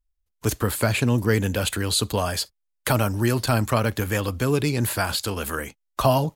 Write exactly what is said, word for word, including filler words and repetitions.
With professional-grade industrial supplies, count on real-time product availability and fast delivery. Call,